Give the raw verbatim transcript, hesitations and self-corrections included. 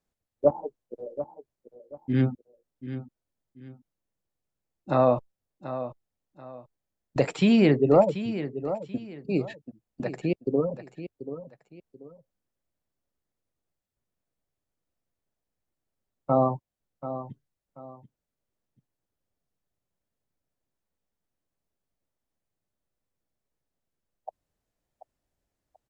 واحد واحد مم. مم. مم. اه اه اه ده كتير ده دلوقتي، كتير ده دلوقتي كتير كتير، دلوقتي ده كتير كتير ده دلوقتي. كتير دلوقتي ده كتير دلوقتي. اه اه اه